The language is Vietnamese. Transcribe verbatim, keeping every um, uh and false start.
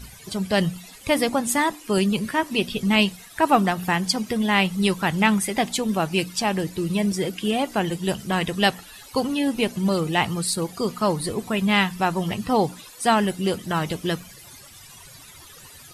trong tuần. Theo giới quan sát, với những khác biệt hiện nay, các vòng đàm phán trong tương lai nhiều khả năng sẽ tập trung vào việc trao đổi tù nhân giữa Kiev và lực lượng đòi độc lập, cũng như việc mở lại một số cửa khẩu giữa Ukraine và vùng lãnh thổ do lực lượng đòi độc lập.